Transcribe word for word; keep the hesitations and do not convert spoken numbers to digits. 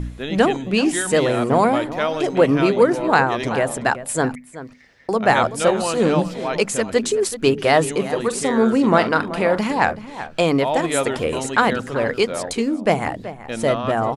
Don't be silly, Nora. It wouldn't be worthwhile to guess about something about so soon, except that you speak as if it were someone we might not care to have. And if that's the case, I declare it's too bad, said Belle.